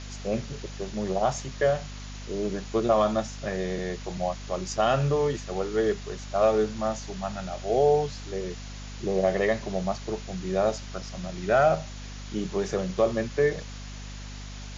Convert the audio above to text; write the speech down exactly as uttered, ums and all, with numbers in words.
existente porque es muy básica. Eh, después la van eh, como actualizando y se vuelve pues cada vez más humana la voz, le, le agregan como más profundidad a su personalidad y pues eventualmente